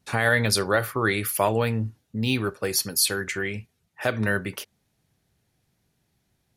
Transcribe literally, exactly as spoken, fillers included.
Retiring as a referee following knee replacement surgery, Hebner became